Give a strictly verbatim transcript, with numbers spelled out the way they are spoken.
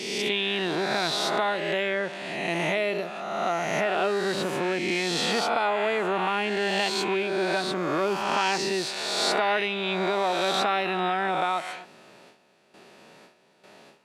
start there and head uh, head over to Philippians. Just by way of reminder, next week we've got some growth classes starting. You can go to our website and learn about